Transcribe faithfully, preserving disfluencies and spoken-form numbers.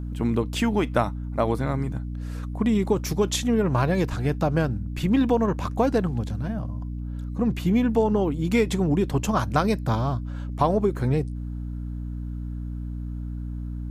좀 더 키우고 있다라고 생각합니다. 그리고 주거 침해를 만약에 당했다면 비밀번호를 바꿔야 되는 거잖아요. 그럼 비밀번호 이게 지금 우리 도청 안 당했다. 방어복이 굉장히